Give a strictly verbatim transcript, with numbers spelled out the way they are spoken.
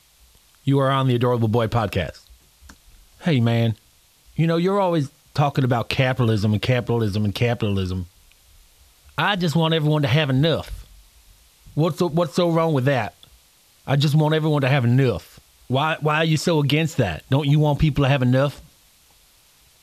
You are on the Adorable Boy podcast. Hey, man, you know, you're always talking about capitalism and capitalism and capitalism. I just want everyone to have enough. What's so, what's so wrong with that? I just want everyone to have enough. Why, why are you so against that? Don't you want people to have enough?